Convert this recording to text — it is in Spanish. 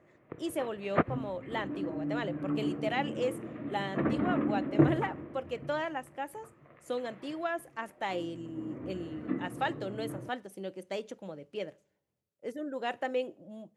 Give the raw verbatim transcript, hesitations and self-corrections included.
y se volvió como la antigua Guatemala, porque literal es la antigua Guatemala, porque todas las casas son antiguas, hasta el, el asfalto, no es asfalto, sino que está hecho como de piedras. Es un lugar también